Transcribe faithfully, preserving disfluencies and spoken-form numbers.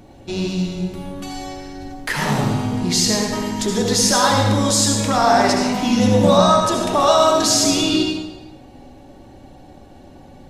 Come, he said to the disciples surprised, he then walked upon the sea.